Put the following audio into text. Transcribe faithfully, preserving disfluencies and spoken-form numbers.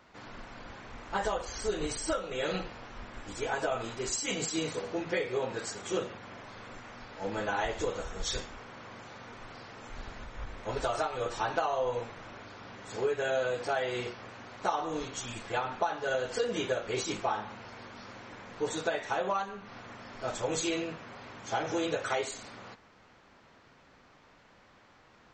按照赐你圣灵以及按照你的信心所分配给我们的尺寸，我们来做的合适。我们早上有谈到所谓的在大陆举办的真理的培训班，或是在台湾要重新传福音的开始。